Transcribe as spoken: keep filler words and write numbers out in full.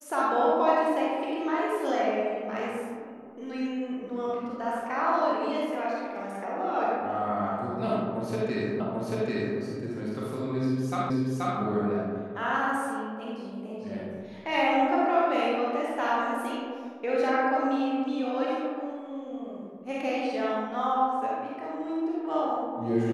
sabor pode ser que fique mais leve, mas no, no âmbito das calorias, eu acho que fica mais calórico. Ah, sim, entendi, entendi. É, eu nunca provei, vou testar, mas assim, eu já comi miojo com requeijão. Nossa, fica muito bom.